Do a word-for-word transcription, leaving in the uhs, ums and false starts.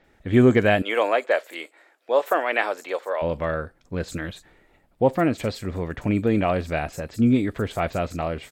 If you look at that and you don't like that fee, Wealthfront right now has a deal for all of our listeners. Wealthfront is trusted with over twenty billion dollars of assets, and you get your first five thousand dollars